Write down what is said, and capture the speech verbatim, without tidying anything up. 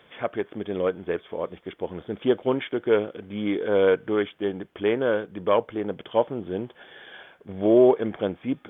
Ich habe jetzt mit den Leuten selbst vor Ort nicht gesprochen. Es sind vier Grundstücke, die äh, durch die Pläne, die Baupläne betroffen sind, wo im Prinzip